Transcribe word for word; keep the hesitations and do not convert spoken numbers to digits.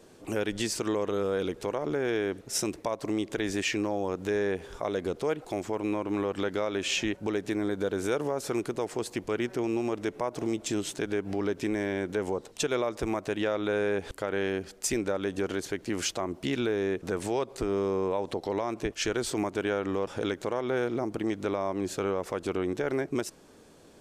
registrelor electorale. Sunt patru mii treizeci și nouă de alegători, conform normelor legale și buletinele de rezervă, astfel încât au fost tipărite un număr de patru mii cinci sute de buletine de vot. Celelalte materiale care țin de alegeri, respectiv ștampile de vot, autocolante și restul materialelor electorale, le-am primit de la Ministerul Afacerilor Interne.